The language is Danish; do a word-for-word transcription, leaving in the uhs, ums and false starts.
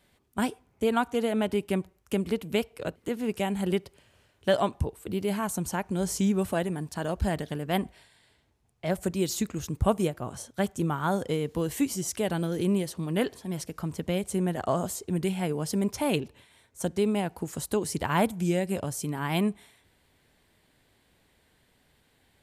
Nej, det er nok det der med, at det er gemt, gemt lidt væk, og det vil vi gerne have lidt lavet om på, fordi det har som sagt noget at sige, hvorfor er det, man tager det op her, er det relevant, er fordi, at cyklusen påvirker os rigtig meget. Øh, både fysisk sker der noget inde i os hormonelt, som jeg skal komme tilbage til, men, også, men det her er jo også mentalt. Så det med at kunne forstå sit eget virke og sin egen